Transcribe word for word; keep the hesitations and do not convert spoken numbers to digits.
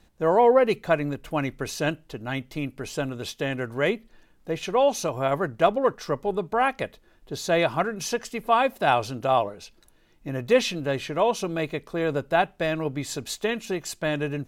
They're already cutting the twenty percent to nineteen percent of the standard rate. They should also, however, double or triple the bracket to, say, one hundred sixty-five thousand dollars. In addition, they should also make it clear that that ban will be substantially expanded in